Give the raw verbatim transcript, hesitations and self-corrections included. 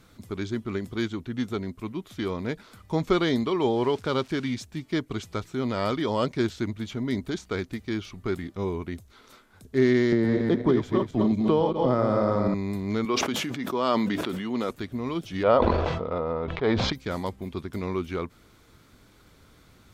per esempio le imprese utilizzano in produzione, conferendo loro caratteristiche prestazionali o anche semplicemente estetiche superiori. E, e questo appunto uh, nello specifico ambito di una tecnologia uh, che si chiama appunto tecnologia